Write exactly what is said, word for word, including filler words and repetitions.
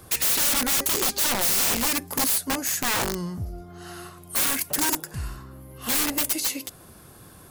İstemediği zehir kusmuşum. Artık halledecek